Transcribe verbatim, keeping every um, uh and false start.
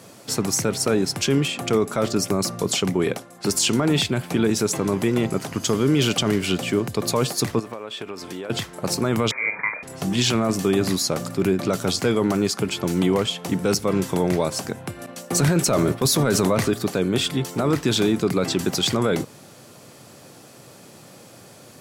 do serca jest czymś, czego każdy z nas potrzebuje. Zatrzymanie się na chwilę i zastanowienie nad kluczowymi rzeczami w życiu to coś, co pozwala się rozwijać, a co najważniejsze, zbliża nas do Jezusa, który dla każdego ma nieskończoną miłość i bezwarunkową łaskę. Zachęcamy, posłuchaj zawartych tutaj myśli, nawet jeżeli to dla Ciebie coś nowego.